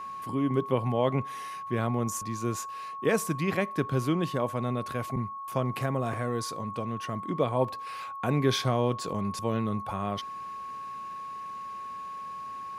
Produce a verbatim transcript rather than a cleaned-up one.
Früh Mittwochmorgen. Wir haben uns dieses erste direkte persönliche Aufeinandertreffen von Kamala Harris und Donald Trump überhaupt angeschaut und wollen ein paar